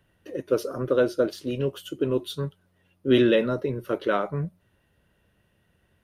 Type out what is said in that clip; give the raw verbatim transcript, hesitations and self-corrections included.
etwas anderes als Linux zu benutzen, will Lennart ihn verklagen.